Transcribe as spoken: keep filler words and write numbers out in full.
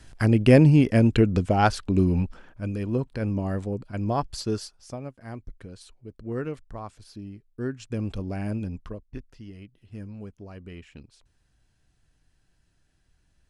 And again he entered the vast gloom, and they looked and marveled, and Mopsus, son of Ampicus, with word of prophecy, urged them to land and propitiate him with libations.